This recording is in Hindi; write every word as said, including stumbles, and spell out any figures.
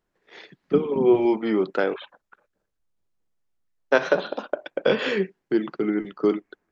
तो वो भी होता है। बिल्कुल, बिल्कुल।